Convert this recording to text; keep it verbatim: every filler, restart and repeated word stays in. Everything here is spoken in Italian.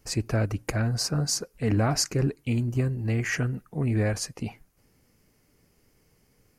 Università di Kansas e l'Haskell Indian Nation University.